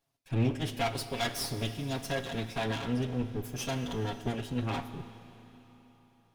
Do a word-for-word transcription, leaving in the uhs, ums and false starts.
Vermutlich gab es bereits zur Wikingerzeit eine kleine Ansiedlung von Fischern am natürlichen Hafen.